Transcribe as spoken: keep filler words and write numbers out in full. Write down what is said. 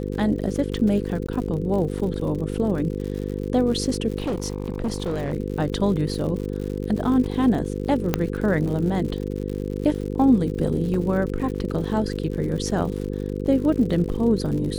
and as if to make her cup of woe full to overflowing, there were Sister Kate's epistolary "I told you so," and Aunt Hannah's ever-recurring lament. If only, Billy, you were a practical housekeeper yourself, they wouldn't impose on you